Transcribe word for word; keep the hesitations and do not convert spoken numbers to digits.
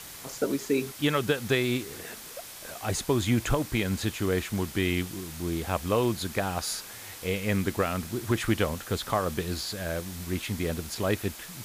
that we see. You know, the, the I suppose utopian situation would be we have loads of gas in the ground, which we don't, because Corrib is uh, reaching the end of its life. It